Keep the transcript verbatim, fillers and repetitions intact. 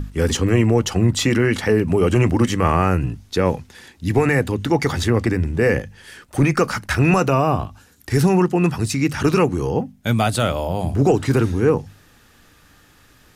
야, 저는 뭐 정치를 잘 뭐 여전히 모르지만 저 이번에 더 뜨겁게 관심을 갖게 됐는데 보니까 각 당마다 대선 후보를 뽑는 방식이 다르더라고요. 네, 맞아요. 뭐가 어떻게 다른 거예요?